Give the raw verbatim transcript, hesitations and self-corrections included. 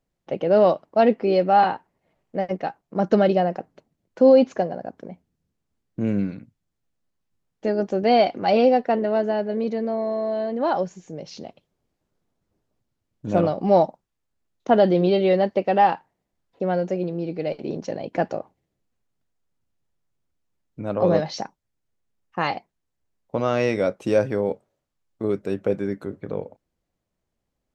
たけど、悪く言えば、なんか、まとまりがなかった。統一感がなかったね。うん。ということで、まあ、映画館でわざわざ見るのはおすすめしない。その、なるほど。もう、ただで見れるようになってから、暇な時に見るぐらいでいいんじゃないかとなるほど。思いました。はい。この映画、ティア表、うーっていっぱい出てくるけど、